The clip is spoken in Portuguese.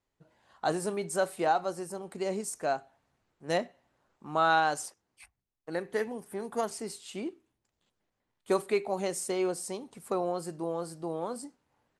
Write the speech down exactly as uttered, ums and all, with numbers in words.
Às vezes eu me desafiava, às vezes eu não queria arriscar, né? Mas eu lembro que teve um filme que eu assisti, que eu fiquei com receio assim, que foi o onze do onze do onze.